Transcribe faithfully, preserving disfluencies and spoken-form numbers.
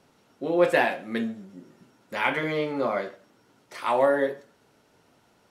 What was that? Menagerie or tower?